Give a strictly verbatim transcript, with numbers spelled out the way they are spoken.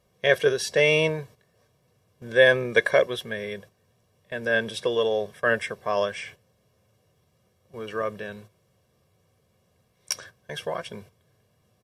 After the stain, then the cut was made, and then just a little furniture polish was rubbed in. Thanks for watching.